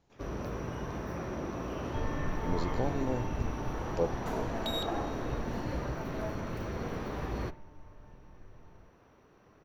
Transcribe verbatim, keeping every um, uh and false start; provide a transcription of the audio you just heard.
Музыкальная подборка.